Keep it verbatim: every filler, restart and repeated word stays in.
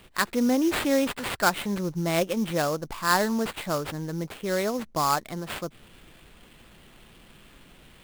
After many serious discussions with Meg and Joe, the pattern was chosen, the materials bought, and the slip